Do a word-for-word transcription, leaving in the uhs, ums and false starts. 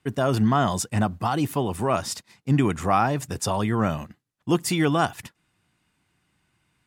one hundred thousand miles and a body full of rust into a drive that's all your own. Look to your left.